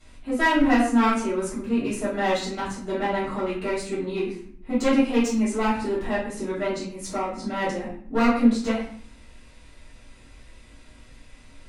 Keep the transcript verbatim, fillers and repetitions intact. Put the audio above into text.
His own personality was completely submerged in that of the melancholy, ghost-ridden youth, who, dedicating his life to the purpose of avenging his father's murder, welcomed death